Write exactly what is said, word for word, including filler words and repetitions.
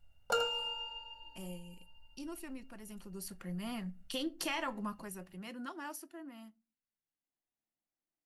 É, E no filme, por exemplo, do Superman, quem quer alguma coisa primeiro não é o Superman.